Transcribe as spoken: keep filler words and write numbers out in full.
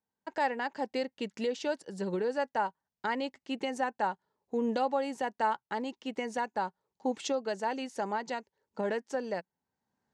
ह्या कारणां खातीर कितल्योश्योच झगड्यो जाता आनीक कितें जाता हुंडो बळी जाता आनीक कितें जाता खुबश्यो गजाली समाजांत घडत चलल्यात